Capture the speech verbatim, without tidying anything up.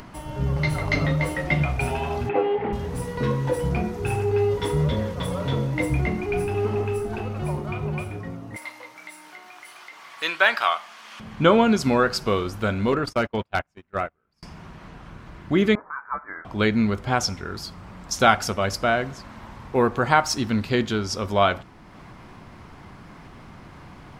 In Bangkok, no one is more exposed than motorcycle taxi drivers. Weaving laden with passengers, stacks of ice bags, or perhaps even cages of live.